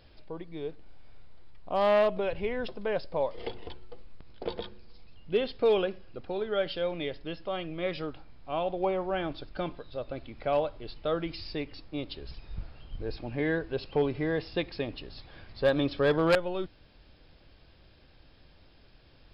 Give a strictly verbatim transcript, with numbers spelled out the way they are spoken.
It's pretty good. Uh, but here's the best part. This pulley, the pulley ratio on this, this thing measured all the way around, circumference I think you call it, is thirty-six inches. This one here, this pulley here is six inches. So that means for every revolution